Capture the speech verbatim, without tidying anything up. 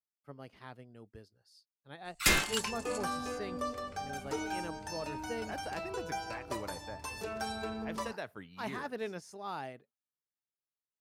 from like having no business. And I, I it was much more succinct. And it was like in a broader thing. That's, I think that's exactly what I said. I've said that for years. I have it in a slide.